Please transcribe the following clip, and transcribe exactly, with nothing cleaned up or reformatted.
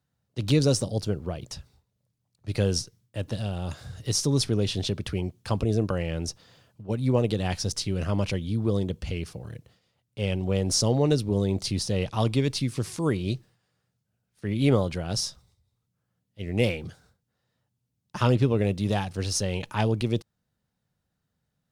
it gives us the ultimate right, because at the, uh, it's still this relationship between companies and brands, what you want to get access to and how much are you willing to pay for it. And when someone is willing to say, I'll give it to you for free for your email address and your name, how many people are going to do that versus saying, I will give it